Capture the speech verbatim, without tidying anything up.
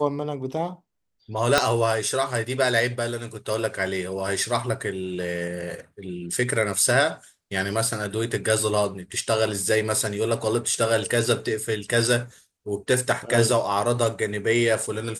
هو المنهج بتاعه. ما هو لا، هو هيشرحها دي بقى العيب بقى اللي انا كنت اقول لك عليه. هو هيشرح لك ال- الفكره نفسها. يعني مثلا ادويه الجهاز الهضمي بتشتغل ازاي، مثلا يقول لك والله بتشتغل كذا، بتقفل كذا وبتفتح كذا، ايوه. واعراضها الجانبيه فلان